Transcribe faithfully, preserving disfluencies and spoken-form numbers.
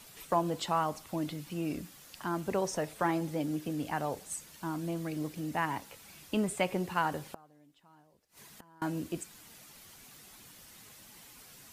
from the child's point of view, um, but also framed then within the adult's um, memory looking back. In the second part of Father and Child, um, it's